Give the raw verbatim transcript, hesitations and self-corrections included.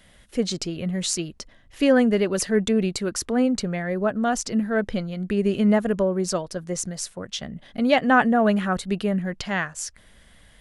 fidgety in her seat, feeling that it was her duty to explain to Mary what must, in her opinion, be the inevitable result of this misfortune, and yet not knowing how to begin her task.